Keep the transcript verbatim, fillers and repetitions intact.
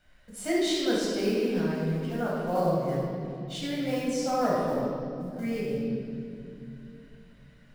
But since she must stay behind and cannot follow him, she remains sorrowful and grieving.